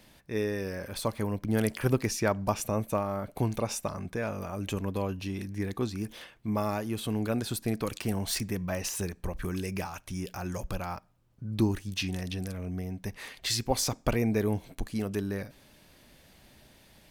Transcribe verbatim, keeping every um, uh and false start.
E so che è un'opinione, credo che sia abbastanza contrastante al, al giorno d'oggi dire così, ma io sono un grande sostenitore che non si debba essere proprio legati all'opera d'origine generalmente. Ci si possa prendere un pochino delle